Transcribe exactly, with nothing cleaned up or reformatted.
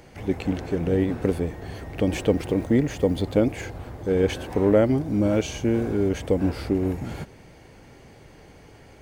Daquilo que a lei prevê. Portanto, estamos tranquilos, estamos atentos a este problema, mas uh, estamos... Uh,